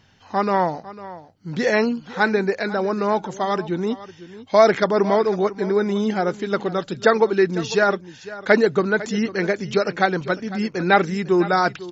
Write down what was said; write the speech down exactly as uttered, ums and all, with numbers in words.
hono mbi'en hande nde enɗan wonno ko fawara joni hoore kabaru mawɗo ngo woɗɗen woni hara filla ko darto janggoɓe leydi Niger kañum e gomnati ɓe gaɗi joɗo kalen balɗiɗi ɓe nardi dow laabi